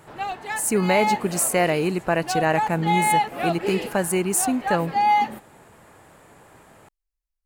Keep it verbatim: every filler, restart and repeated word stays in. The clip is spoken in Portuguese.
Se o médico disser a ele para tirar a camisa, ele tem que fazer isso então.